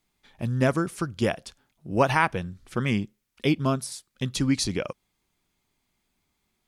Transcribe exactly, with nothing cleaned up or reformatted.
And never forget what happened for me eight months and two weeks ago.